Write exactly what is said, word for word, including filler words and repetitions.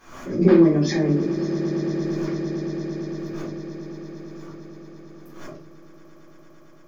de Buenos Aires.